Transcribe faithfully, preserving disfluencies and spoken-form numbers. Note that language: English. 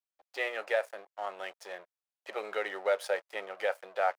Daniel Geffen on LinkedIn. People can go to your website, daniel geffen dot